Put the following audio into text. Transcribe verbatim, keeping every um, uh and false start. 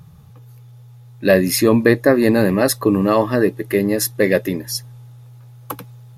La edición beta viene además con una hoja de pequeñas pegatinas.